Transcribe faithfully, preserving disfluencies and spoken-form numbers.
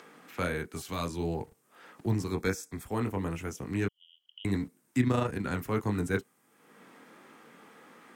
Weil das war so, unsere besten Freunde von meiner Schwester und mir gingen immer in einem vollkommenen Selbst